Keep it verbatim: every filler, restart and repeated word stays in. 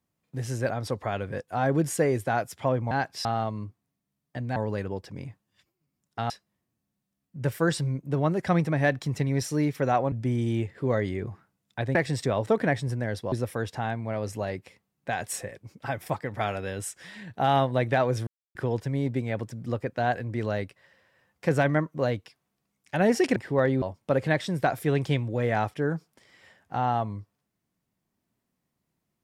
This is it. I'm so proud of it. I would say is that's probably more that, um, and that's more relatable to me. Uh, the first, the one that coming to my head continuously for that one would be Who Are You? I think Connections too. I'll throw Connections in there as well. It was the first time when I was like, that's it. I'm fucking proud of this. Um, like that was really cool to me, being able to look at that and be like, because I remember like, and I was thinking, Who Are You? But a Connections, that feeling came way after. Um,